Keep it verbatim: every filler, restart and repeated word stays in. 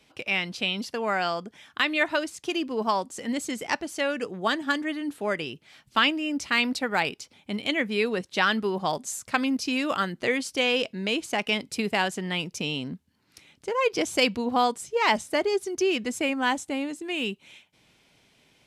and change the world. I'm your host, Kitty Bucholtz, and this is episode one hundred forty, Finding Time to Write, an interview with John Bucholtz, coming to you on Thursday, May second, two thousand nineteen. Did I just say Bucholtz? Yes, that is indeed the same last name as me.